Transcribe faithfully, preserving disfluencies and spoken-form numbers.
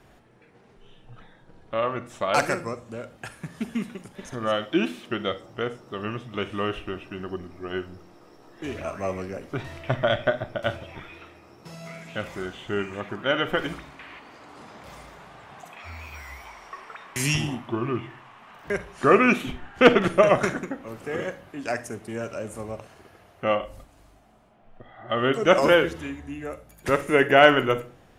Ja, mit zwei. Ackergott, ne? Nein, ich bin das Beste. Wir müssen gleich Leuchtspiel spielen, eine Runde Draven. Ja, machen wir gleich. Das ist schön. Ja, der fährt nicht. Wie? Oh, gönn ich. Gönn ich! Okay, ich akzeptiere das einfach mal. Ja. Aber das wäre das wär geil, wenn das